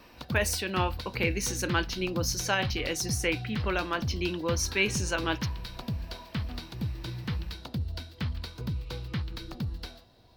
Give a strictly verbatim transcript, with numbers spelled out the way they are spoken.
question of, okay, this is a multilingual society, as you say, people are multilingual, spaces are multilingual.